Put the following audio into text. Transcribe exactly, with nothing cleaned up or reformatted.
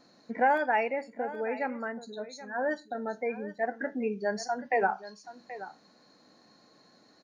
L'entrada d'aire es tradueix amb manxes accionades pel mateix intèrpret mitjançant pedals.